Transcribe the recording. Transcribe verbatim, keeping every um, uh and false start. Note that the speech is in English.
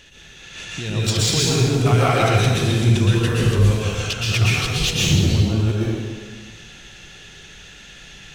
You know, it's just like, I, I continue to like